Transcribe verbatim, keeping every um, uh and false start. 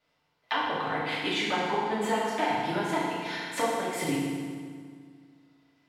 Apple Card issued by Goldman Sachs Bank, U S A, Salt Lake City.